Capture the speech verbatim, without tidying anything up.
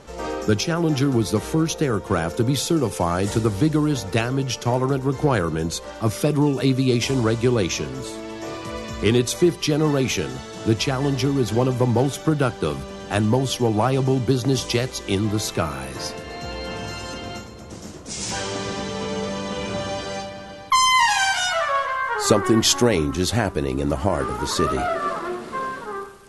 The Challenger was the first aircraft to be certified to the vigorous damage-tolerant requirements of federal aviation regulations. In its fifth generation, the Challenger is one of the most productive and most reliable business jets in the skies. Something strange is happening in the heart of the city.